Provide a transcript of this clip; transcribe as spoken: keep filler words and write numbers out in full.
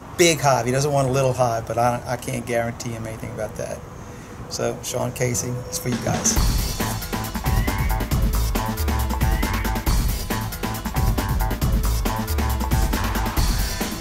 big hive. He doesn't want a little hive, but I, I can't guarantee him anything about that. So, Sean Casey, it's for you guys.